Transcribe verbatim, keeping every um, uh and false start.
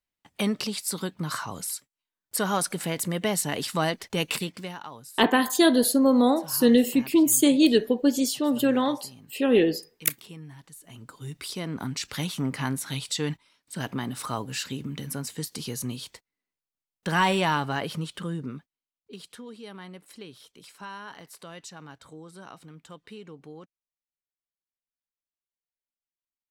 Endlich zurück nach Haus. Zu Haus gefällt's mir besser. Ich wollte, der Krieg wär aus. À partir de ce moment, ce ne fut qu'une série de propositions violentes, furieuses. Im Kinn hat es ein Grübchen und sprechen kann's recht schön. So hat meine Frau geschrieben, denn sonst wüsste ich es nicht. Drei Jahre war ich nicht drüben. Ich tue hier meine Pflicht. Ich fahre als deutscher Matrose auf einem Torpedoboot